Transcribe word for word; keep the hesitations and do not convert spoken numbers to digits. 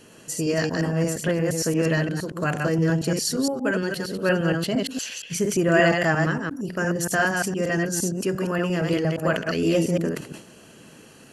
Sí, a la vez regresó llorando a su cuarto de noche, súper noche, súper noche, y se tiró a la cama, y cuando estaba así llorando sintió como alguien abría la puerta, y ella sintió